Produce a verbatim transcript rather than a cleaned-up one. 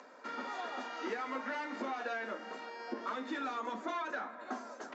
Yeah, I'm a grandfather, you know. I'm killer, I'm a father.